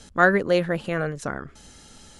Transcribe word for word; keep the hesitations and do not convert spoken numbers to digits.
Margaret laid her hand on his arm.